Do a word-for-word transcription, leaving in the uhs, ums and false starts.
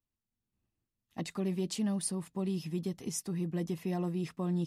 Ačkoliv většinou jsou v polích vidět i stuhy bledě fialových polních